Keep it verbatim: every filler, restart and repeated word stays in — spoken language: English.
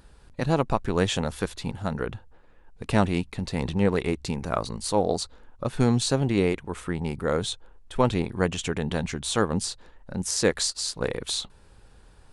It had a population of fifteen hundred. The county contained nearly eighteen thousand souls, of whom seventy-eight were free Negroes, twenty registered indentured servants, and six slaves.